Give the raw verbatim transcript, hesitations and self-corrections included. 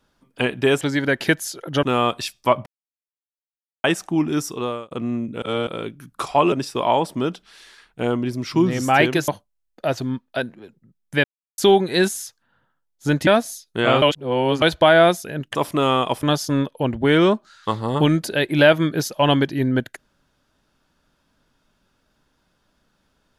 Äh, der ist inklusive der Kids, John, ich war Highschool ist oder ein äh, College nicht so aus mit, äh, mit diesem Schulsystem. Nee, Mike ist auch, also äh, wer bezogen ist, sind das, ja. äh, Joyce Byers auf einer auf Anderson und Will. Aha. Und äh, Eleven ist auch noch mit ihnen mit